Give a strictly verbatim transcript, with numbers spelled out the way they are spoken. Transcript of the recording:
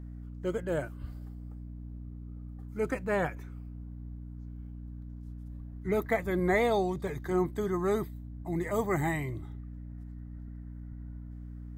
Look at that. Look at that. Look at the nails that come through the roof on the overhang.